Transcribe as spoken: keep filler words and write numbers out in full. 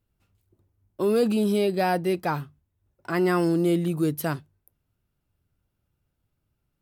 O nweghị ihe ga-adị ka anyanwụ n'eluigwe taa.